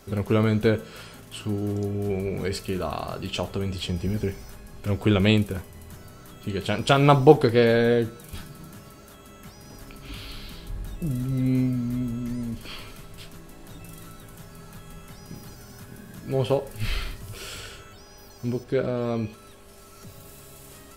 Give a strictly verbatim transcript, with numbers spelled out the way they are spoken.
Tranquillamente su eschi da diciotto venti centimetri. Tranquillamente. Sì, che c'ha una bocca che... Mm... Non lo so. Una bocca...